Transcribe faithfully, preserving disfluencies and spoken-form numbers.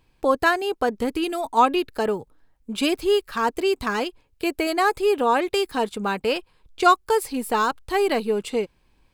પોતાની પદ્ધતિનું ઑડિટ કરો જેથી ખાતરી થાય કે તેનાથી રોયલ્ટી ખર્ચ માટે ચોક્કસ હિસાબ થઈ રહ્યો છે.